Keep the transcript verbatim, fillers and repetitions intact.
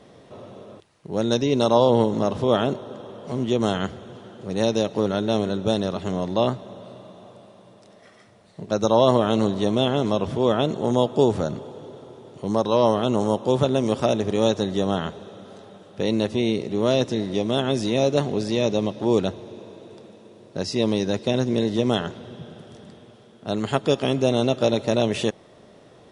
والذين رووه مرفوعا هم جماعة، ولهذا يقول العلامة الألباني رحمه الله: وقد رواه عنه الجماعة مرفوعا وموقوفا، ومن رواه عنه موقوفا لم يخالف رواية الجماعة، فإن في رواية الجماعة زيادة، والزيادة مقبولة لا سيما إذا كانت من الجماعة. المحقق عندنا نقل كلام الشيخ